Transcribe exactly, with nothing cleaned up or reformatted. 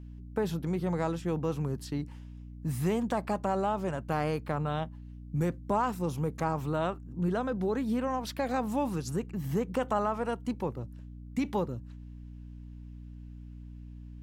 πες ότι με είχε μεγαλώσει ο μπαμπάς μου έτσι, δεν τα καταλάβαινα. Τα έκανα με πάθος, με καύλα. Μιλάμε, μπορεί γύρω να σκάγα βόβες. Δεν, δεν καταλάβαινα τίποτα. Τίποτα.